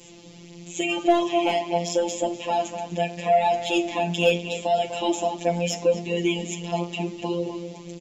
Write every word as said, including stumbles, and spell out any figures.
Singapore had also surpassed the Karachi target for the cost of primary school buildings per pupil.